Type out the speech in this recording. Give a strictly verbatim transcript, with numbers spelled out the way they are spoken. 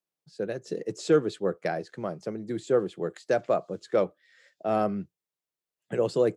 So that's it. It's service work, guys. Come on, somebody do service work. Step up. Let's go. Um, I'd also like